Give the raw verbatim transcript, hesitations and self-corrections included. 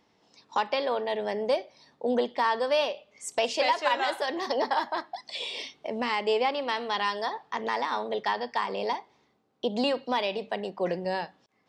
Hotel owner வந்து உங்களுக்காகவே ஸ்பெஷலா பண்ண சொன்னாங்க. தேவயானி மேம் வராங்க, அதனால அவங்களுக்காக காலையில இட்லி உப்புமா ரெடி பண்ணி கொடுங்க.